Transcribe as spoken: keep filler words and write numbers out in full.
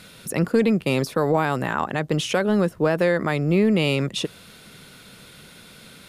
including games, for a while now, and I've been struggling with whether my new name should